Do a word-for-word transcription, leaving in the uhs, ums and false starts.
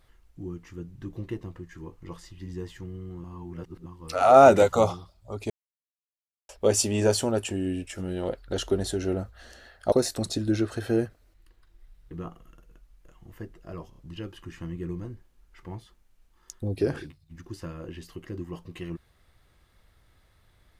où euh, tu vas de conquête un peu, tu vois, genre civilisation, euh, ou la, la- Ah, d'accord. la- Ok. Ouais, Civilisation, là, tu, tu me... Ouais, là, je connais ce jeu-là. Alors, quoi, c'est ton style de jeu préféré? Et ben, en fait, alors, déjà parce que je suis un mégalomane, je pense. Ok. Euh, et du coup, ça, j'ai ce truc-là de vouloir conquérir